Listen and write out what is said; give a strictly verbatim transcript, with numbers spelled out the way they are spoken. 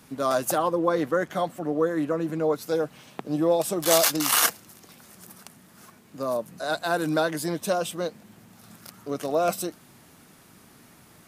And, uh, it's out of the way, very comfortable to wear. You don't even know it's there. And you also got the the added magazine attachment with elastic